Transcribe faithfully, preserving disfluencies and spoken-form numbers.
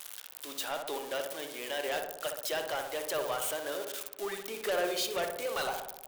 तुझ्या तोंडातनं येणाऱ्या कच्च्या कांद्याच्या वासानं उलटी करावीशी वाटते मला.